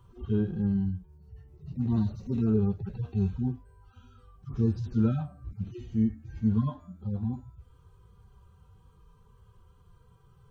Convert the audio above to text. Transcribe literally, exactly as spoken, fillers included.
euh, dans le prêteur et tout, je fais cela, suivant, pardon.